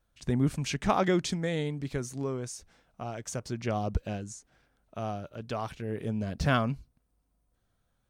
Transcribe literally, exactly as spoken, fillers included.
They moved from Chicago to Maine because Lewis uh, accepts a job as uh, a doctor in that town.